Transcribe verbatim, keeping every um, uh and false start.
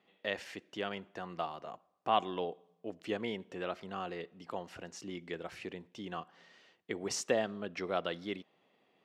è effettivamente andata. Parlo ovviamente della finale di Conference League tra Fiorentina e West Ham, giocata ieri